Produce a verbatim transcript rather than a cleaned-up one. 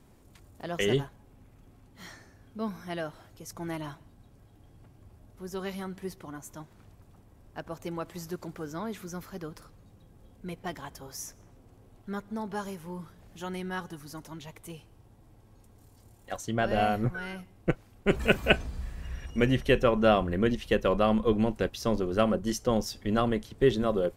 Alors Et ça va. Bon, alors, qu'est-ce qu'on a là? Vous aurez rien de plus pour l'instant. Apportez-moi plus de composants et je vous en ferai d'autres. Mais pas gratos. Maintenant, barrez-vous. J'en ai marre de vous entendre jacter. Merci, madame. Ouais, ouais. Modificateur d'armes. Les modificateurs d'armes augmentent la puissance de vos armes à distance. Une arme équipée génère de la